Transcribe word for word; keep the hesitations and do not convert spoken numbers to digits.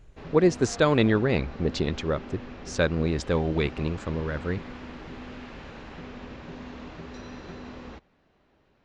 "What is the stone in your ring?" Mitchie interrupted, suddenly as though awakening from a reverie.